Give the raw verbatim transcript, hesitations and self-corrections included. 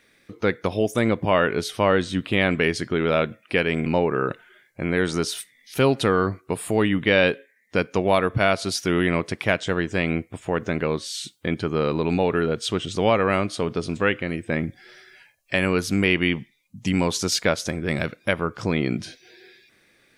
like the whole thing apart as far as you can, basically, without getting motor. And there's this filter before you get that the water passes through, you know, to catch everything before it then goes into the little motor that switches the water around so it doesn't break anything. And it was maybe the most disgusting thing I've ever cleaned.